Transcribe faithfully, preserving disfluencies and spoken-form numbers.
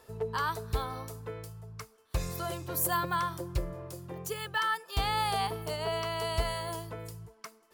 Aha, stojím tu sama, teba nie.